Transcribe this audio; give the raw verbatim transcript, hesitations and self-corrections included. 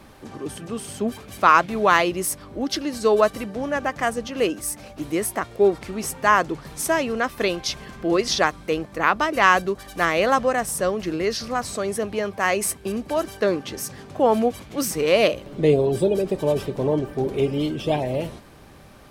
No Grosso do Sul, Fábio Aires utilizou a tribuna da Casa de Leis e destacou que o Estado saiu na frente, pois já tem trabalhado na elaboração de legislações ambientais importantes, como o Z E E. Bem, o zoneamento ecológico econômico ele já é